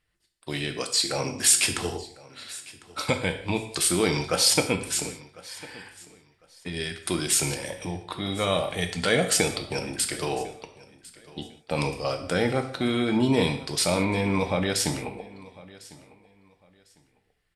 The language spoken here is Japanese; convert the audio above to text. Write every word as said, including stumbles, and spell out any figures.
といえば違うんですけど、はい、もっとすごい昔なんですね。えーっとですね、僕が、えーっと大学生の時なんですけど、行ったのが大学にねんとさんねんの春休みを